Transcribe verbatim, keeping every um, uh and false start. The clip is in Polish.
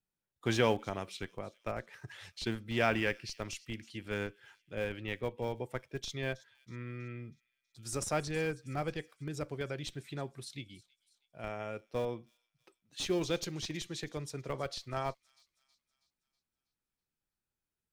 koziołka na przykład, tak? Czy wbijali jakieś tam szpilki w, w niego, bo, bo faktycznie mm, w zasadzie nawet jak my zapowiadaliśmy finał Plus Ligi, to siłą rzeczy musieliśmy się koncentrować na